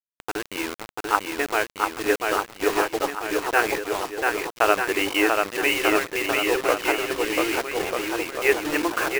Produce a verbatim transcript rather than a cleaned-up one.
앞에 말, 앞에 말, 사람들이 예수님의 이름을 예수님은